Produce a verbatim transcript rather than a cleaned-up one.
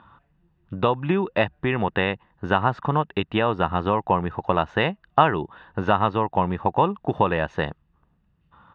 W F পিৰ মতে জাহাজখনত এতিয়াও জাহাজৰ কৰ্মীসকল আছে আৰু জাহাজৰ কৰ্মীসকল কুশলে আছে।